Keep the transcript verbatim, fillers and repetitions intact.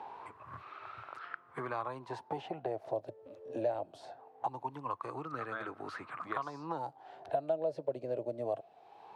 We will arrange a special day for the lambs. അന്ന് കുഞ്ഞുങ്ങളൊക്കെ ഒരു നേരമെങ്കിലും ഉപവസിക്കണം. കാരണം ഇന്ന് രണ്ടാം ക്ലാസ്സിൽ പഠിക്കുന്ന ഒരു കുഞ്ഞ് പറഞ്ഞു,